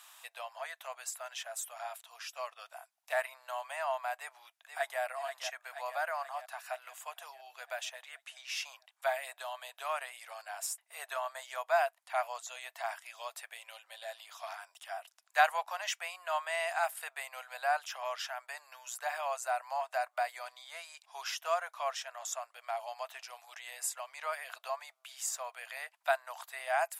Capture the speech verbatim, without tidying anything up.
اعدام‌های تابستان شصت و هفت هشدار دادند. در این نامه آمده بود اگر آنچه به باور آنها تخلفات حقوق بشری پیشین و ادامه دار ایران است ادامه یابد تقاضای تحقیقات بین المللی خواهند کرد. در واکنش به این نامه عفو بین الملل چهارشنبه نوزدهم آذر ماه در بیانیه‌ای هشدار کارشناسان به مقامات جمهوری اسلامی را اقدامی بی سابقه و نقطه عطف